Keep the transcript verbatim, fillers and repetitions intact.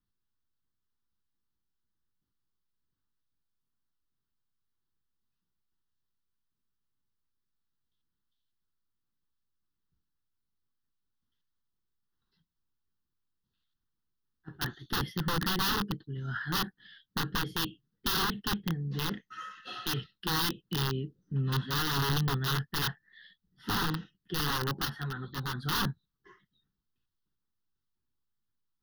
Aparte que ese es un regalo que tú le vas a dar. Lo que sí tienes que entender es que eh, no se va a ninguna de las caras, sino que luego pasa a manos de Juan Solano.